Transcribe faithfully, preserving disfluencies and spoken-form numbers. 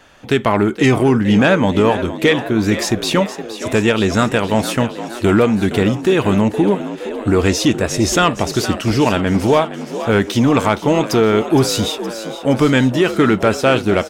par le héros lui-même, en dehors de quelques exceptions, c'est-à-dire les interventions de l'homme de qualité, Renoncourt. Le récit est assez simple parce que c'est toujours la même voix euh, qui nous le raconte euh, aussi. On peut même dire que le passage de la